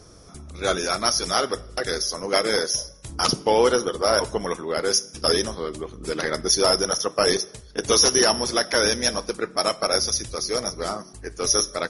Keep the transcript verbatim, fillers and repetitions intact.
realidad nacional, ¿verdad? Que son lugares más pobres, ¿verdad? Como los lugares citadinos de las grandes ciudades de nuestro país. Entonces, digamos, la academia no te prepara para esas situaciones, ¿verdad? Entonces, para